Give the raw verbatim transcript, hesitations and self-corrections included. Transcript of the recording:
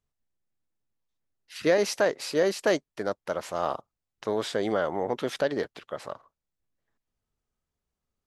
試合したい、試合したいってなったらさ、どうしよう、今やもう本当に二人でやってるからさ。